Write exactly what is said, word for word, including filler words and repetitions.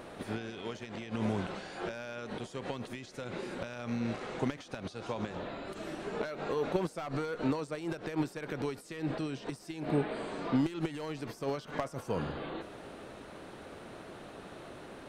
hoje em dia no mundo. Uh, do seu ponto de vista, um, como é que estamos atualmente? Uh, como sabe, nós ainda temos cerca de oitocentos e cinco mil milhões de pessoas que passam fome.